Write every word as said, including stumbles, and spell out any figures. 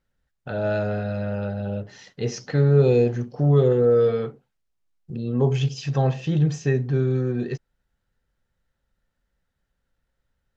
Euh, est-ce que euh, du coup euh, l'objectif dans le film c'est de